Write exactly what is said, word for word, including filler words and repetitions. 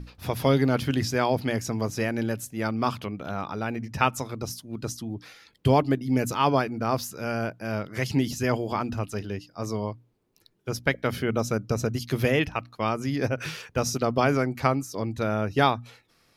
verfolge natürlich sehr aufmerksam, was er in den letzten Jahren macht und äh, alleine die Tatsache, dass du, dass du dort mit ihm jetzt arbeiten darfst, äh, äh, rechne ich sehr hoch an tatsächlich. Also Respekt dafür, dass er, dass er dich gewählt hat quasi, äh, dass du dabei sein kannst und äh, ja,